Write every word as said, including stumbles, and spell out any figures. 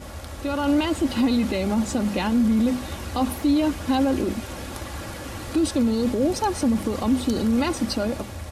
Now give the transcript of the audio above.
Det var der en masse dejlige damer, som gerne ville, og fire har valgt ud. Du skal møde Rosa, som har fået omsyet en masse tøj og